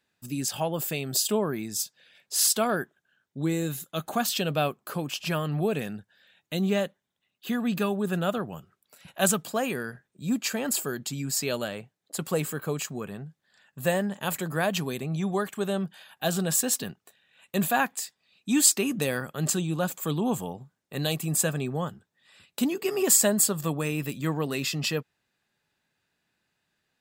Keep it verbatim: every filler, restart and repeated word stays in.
these Hall of Fame stories start with a question about Coach John Wooden, and yet here we go with another one. As a player, you transferred to U C L A to play for Coach Wooden. Then, after graduating, you worked with him as an assistant. In fact, you stayed there until you left for Louisville in nineteen seventy-one. Can you give me a sense of the way that your relationship